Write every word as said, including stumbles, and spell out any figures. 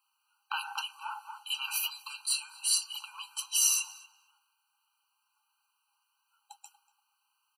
Athéna est la fille de Zeus et de Métis.